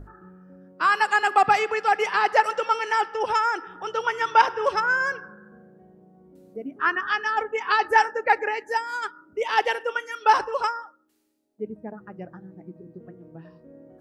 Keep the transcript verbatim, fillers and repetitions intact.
Anak-anak Bapak Ibu itu diajar untuk mengenal Tuhan, untuk menyembah Tuhan. Jadi anak-anak harus diajar untuk ke gereja, diajar untuk menyembah Tuhan. Jadi sekarang ajar anak-anak itu untuk menyembah.